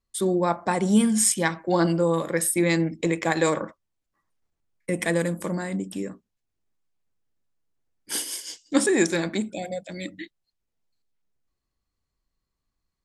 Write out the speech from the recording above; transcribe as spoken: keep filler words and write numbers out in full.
su apariencia cuando reciben el calor, el calor en forma de líquido. No sé si es una pista o no también.